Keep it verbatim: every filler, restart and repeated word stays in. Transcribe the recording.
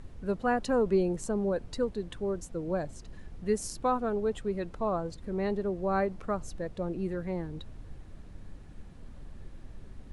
The plateau being somewhat tilted towards the west, this spot on which we had paused commanded a wide prospect on either hand.